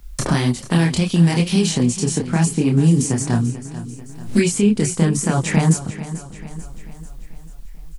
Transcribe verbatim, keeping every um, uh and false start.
Plant and are taking medications to suppress the immune system. Received a stem cell transplant.